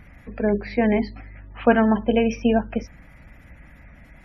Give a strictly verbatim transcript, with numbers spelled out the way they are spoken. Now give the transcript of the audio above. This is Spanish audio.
producciones fueron más televisivas que